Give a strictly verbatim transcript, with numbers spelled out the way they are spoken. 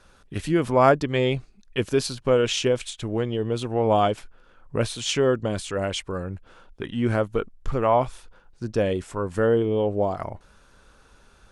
If you have lied to me, if this is but a shift to win your miserable life, rest assured, Master Ashburn, that you have but put off the day for a very little while.